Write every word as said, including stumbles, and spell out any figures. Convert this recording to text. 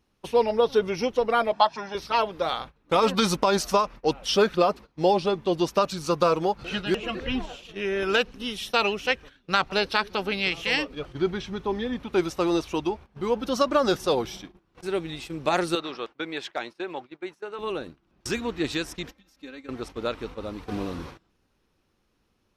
Słoną nocy wyrzucą, rano patrzą, że jest hałda. Każdy z Państwa od trzech lat może to dostarczyć za darmo. siedemdziesięciopięcioletni staruszek na plecach to wyniesie? Gdybyśmy to mieli tutaj wystawione z przodu, byłoby to zabrane w całości. Zrobiliśmy bardzo dużo, by mieszkańcy mogli być zadowoleni. Zygmunt Jasiecki, Pilski Region Gospodarki Odpadami Komunalnymi.